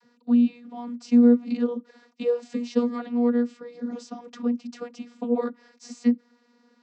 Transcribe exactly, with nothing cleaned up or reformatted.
We want to reveal the official running order for Eurosong twenty twenty-four.